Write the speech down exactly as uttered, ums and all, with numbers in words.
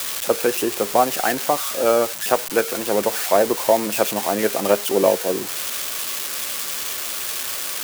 Tatsächlich, das war nicht einfach. Äh, ich habe letztendlich aber doch frei bekommen. Ich hatte noch einiges an Resturlaub. Also